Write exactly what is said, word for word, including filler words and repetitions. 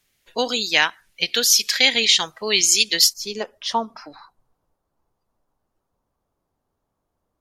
Oriya est aussi très riche en poésie de style tchangpu.